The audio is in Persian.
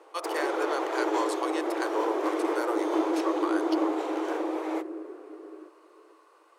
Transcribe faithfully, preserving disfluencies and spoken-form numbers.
یاد کرده و پروازهای تناوبی برای کنترل انجام می‌دهد.